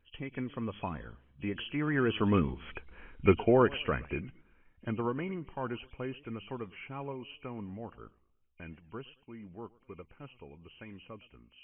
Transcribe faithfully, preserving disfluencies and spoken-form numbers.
Taken from the fire, the exterior is removed, the core extracted, and the remaining part is placed in a sort of shallow stone mortar and briskly worked with a pestle of the same substance.